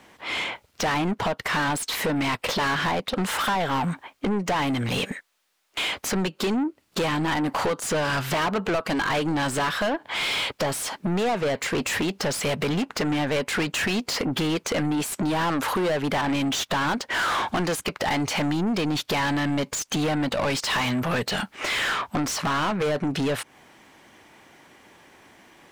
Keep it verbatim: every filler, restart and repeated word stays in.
Dein Podcast für mehr Klarheit und Freiraum in deinem Leben. Zum Beginn gerne eine kurze Werbeblock in eigener Sache. Das Mehrwert-Retreat, das sehr beliebte Mehrwert-Retreat, geht im nächsten Jahr im Frühjahr wieder an den Start und es gibt einen Termin, den ich gerne mit dir, mit euch teilen wollte. Und zwar werden wir